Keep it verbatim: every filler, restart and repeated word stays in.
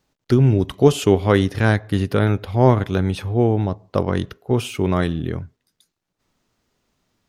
Tõmmud kossuhaid rääkisid ainult Haarlemis hoomatavaid kossunalju.